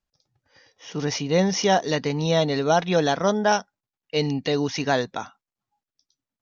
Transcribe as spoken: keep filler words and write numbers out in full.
Su residencia la tenía en el barrio La Ronda, en Tegucigalpa.